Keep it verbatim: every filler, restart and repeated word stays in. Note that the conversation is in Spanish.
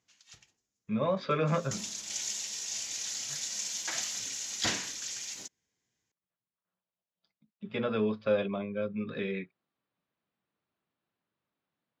No, solo... ¿Y qué no te gusta del manga? Eh,